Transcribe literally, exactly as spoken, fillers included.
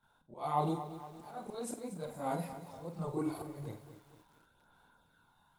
وقعدوا حاجه كويسه جدا، احنا هنحكي حياتنا وكل حاجه.